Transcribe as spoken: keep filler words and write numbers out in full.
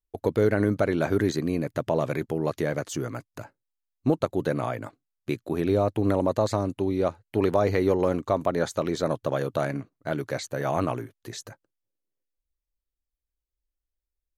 Koko pöydän ympärillä hyrisi niin, että palaveripullat jäivät syömättä. Mutta kuten aina, pikkuhiljaa tunnelma tasaantui ja tuli vaihe, jolloin kampanjasta oli sanottava jotain älykästä ja analyyttistä.